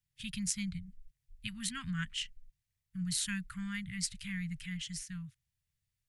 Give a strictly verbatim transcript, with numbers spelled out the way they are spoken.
She consented. It was not much, and was so kind as to carry the cash herself.